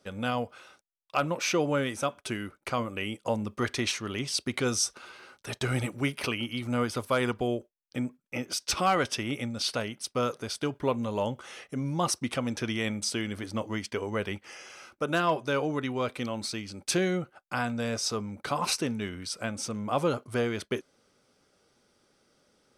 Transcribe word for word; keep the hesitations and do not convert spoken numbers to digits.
And now, I'm not sure where it's up to currently on the British release, because they're doing it weekly, even though it's available in its entirety in the States, but they're still plodding along. It must be coming to the end soon if it's not reached it already. But now they're already working on season two, and there's some casting news and some other various bits